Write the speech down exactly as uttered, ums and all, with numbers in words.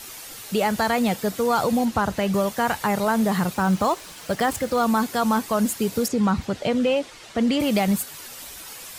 Di antaranya Ketua Umum Partai Golkar Airlangga Hartanto, bekas Ketua Mahkamah Konstitusi Mahfud M D, pendiri dan